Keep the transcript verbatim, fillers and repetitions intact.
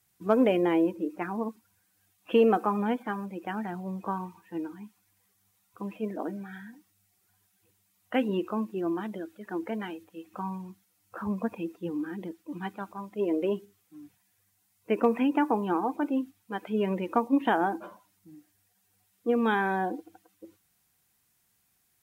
vấn đề này thì cháu, khi mà con nói xong thì cháu lại hôn con, rồi nói, con xin lỗi má. Cái gì con chiều má được, chứ còn cái này thì con không có thể chiều má được, má cho con thiền đi. Ừ. Thì con thấy cháu còn nhỏ quá đi, mà thiền thì con cũng sợ. Ừ. Nhưng mà